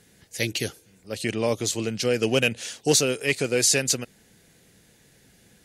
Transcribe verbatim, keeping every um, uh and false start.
Thank you. Lucky Larkers will enjoy the win and also echo those sentiments.